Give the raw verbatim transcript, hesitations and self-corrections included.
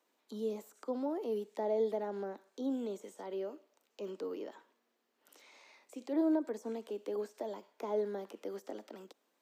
y es cómo evitar el drama innecesario en tu vida. Si tú eres una persona que te gusta la calma, que te gusta la tranquilidad,